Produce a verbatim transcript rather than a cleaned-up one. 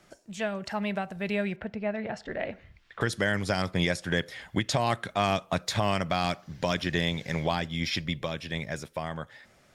Joe, tell me about the video you put together yesterday. Chris Barron was on with me yesterday. We talk uh, a ton about budgeting and why you should be budgeting as a farmer.